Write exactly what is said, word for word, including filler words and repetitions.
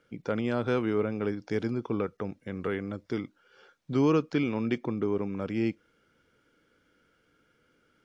தனியாக விவரங்களை தெரிந்து கொள்ளட்டும் என்ற எண்ணத்தில் தூரத்தில் நொண்டிக் கொண்டு வரும் நரியை